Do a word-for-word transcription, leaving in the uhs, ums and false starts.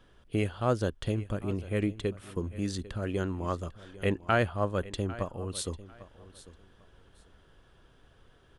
He has a temper inherited from his Italian mother, and I have a temper also.